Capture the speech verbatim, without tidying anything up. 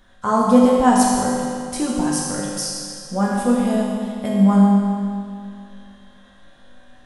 I'll get a passport, two passports, one for him and one